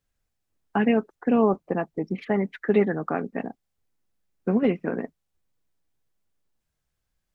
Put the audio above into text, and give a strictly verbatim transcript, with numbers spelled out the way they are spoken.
あれを作ろうってなって実際に作れるのかみたいな。すごいですよね。